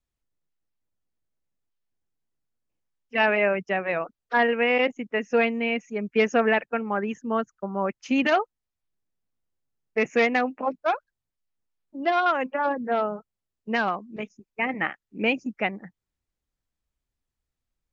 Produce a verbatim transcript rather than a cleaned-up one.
Ya veo, ya veo. Tal vez si te suene, si empiezo a hablar con modismos como chido, ¿te suena un poco? No, no, no. No, mexicana, mexicana.